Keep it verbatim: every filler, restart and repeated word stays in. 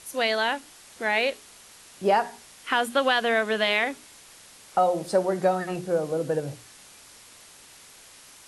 Venezuela, right? Yep. How's the weather over there? Oh, so we're going through a little bit of